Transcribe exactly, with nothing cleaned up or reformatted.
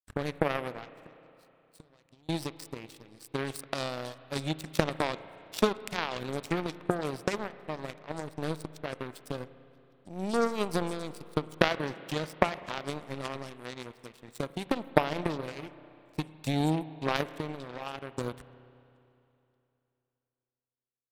twenty-four hour live streams. So like music stations. There's uh, a YouTube channel called Choke Cow, and what's really cool is they went from like almost no subscribers to millions and millions of subscribers just by having an online radio station. So if you can find a way to do live streaming a lot of those